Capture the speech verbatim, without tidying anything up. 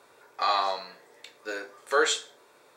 Um, the first